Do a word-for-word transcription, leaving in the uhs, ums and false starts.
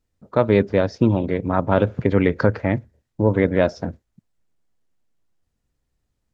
आपका वेद व्यास ही होंगे, महाभारत के जो लेखक हैं वो वेद व्यास हैं।